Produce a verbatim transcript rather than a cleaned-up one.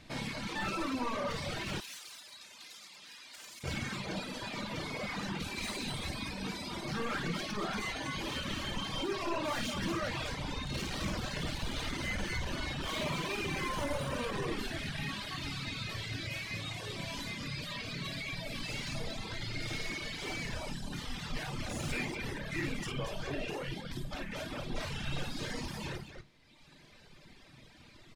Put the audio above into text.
Into the void.